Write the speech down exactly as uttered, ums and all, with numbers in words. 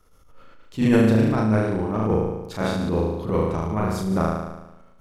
김 위원장이 만나기 원하고 자신도 그렇다고 말했습니다.